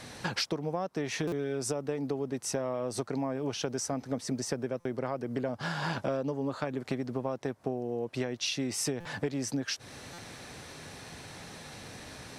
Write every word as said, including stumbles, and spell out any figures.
Штурмувати за день доводиться, зокрема, лише десантникам сімдесят дев'ятої бригади біля Новомихайлівки відбивати по п'ять-шість різних штурмів.